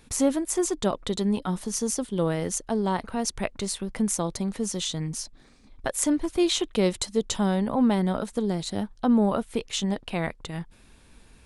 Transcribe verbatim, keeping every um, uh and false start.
Services adopted in the offices of lawyers are likewise practised with consulting physicians, but sympathy should give to the tone or manner of the latter a more affectionate character.